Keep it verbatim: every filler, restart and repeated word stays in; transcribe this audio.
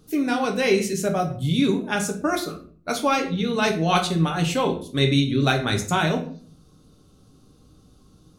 I think nowadays it's about you as a person. That's why you like watching my shows. Maybe you like my style.